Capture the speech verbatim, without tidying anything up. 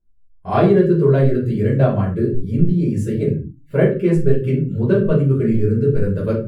ஆயிரத்து தொள்ளாயிரத்து இரண்டாம் ஆண்டு இந்திய இசையின் ஃப்ரெட் கேஸ்பெர்க்கின் முதல் பதிவுகளில் இருந்து பிறந்தவர்